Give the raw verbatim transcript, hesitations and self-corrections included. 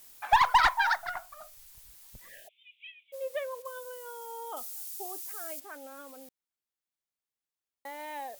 ดีใจมากๆเลยอ่ะผู้ชายฉันนะมันแย่